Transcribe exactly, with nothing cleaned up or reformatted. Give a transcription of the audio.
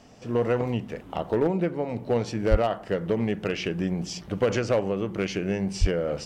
Reunite. Acolo unde vom considera că domnii președinți, după ce s-au văzut președinți